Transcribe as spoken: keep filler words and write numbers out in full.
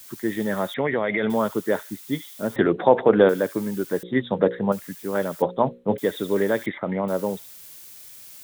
toutes les générations. Il y aura également un côté artistique. Hein, c'est le propre de la, de la commune de Passy, son patrimoine culturel important. Donc il y a ce volet-là qui sera mis en avant aussi.